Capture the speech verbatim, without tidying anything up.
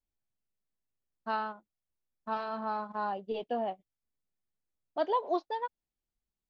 हाँ हाँ हाँ हाँ, ये तो है। मतलब उसने ना